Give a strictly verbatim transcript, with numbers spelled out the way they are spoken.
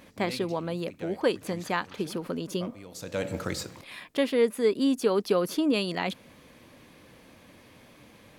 但是我们也不会增加退休福利金。这是自一九九七年以来